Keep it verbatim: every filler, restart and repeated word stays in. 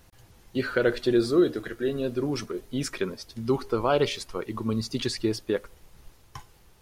Их характеризует укрепление дружбы, искренность, дух товарищества и гуманистический аспект.